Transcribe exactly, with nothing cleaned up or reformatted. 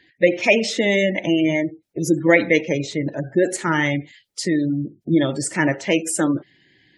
vacation, and it was a great vacation, a good time to, you know, just kind of take some